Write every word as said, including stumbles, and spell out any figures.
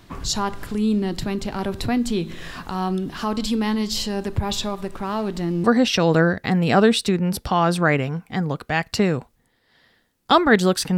shot clean uh, twenty out of twenty. Um, how did you manage uh, the pressure of the crowd? And over his shoulder, and the other students pause writing and look back too. Umbridge looks